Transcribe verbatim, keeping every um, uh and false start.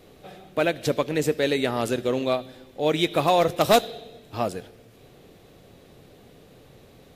पलक झपकने से पहले यहां हाजिर करूंगा। और ये कहा और तख्त हाजिर।